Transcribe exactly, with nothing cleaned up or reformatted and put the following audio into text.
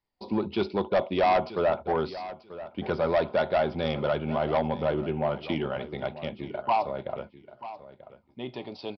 just looked up the odds for that horse because I like that guy's name, but I didn't. I almost I didn't want to cheat or anything. I can't do that, wow. so I got it. So I got it. Nate Dickinson.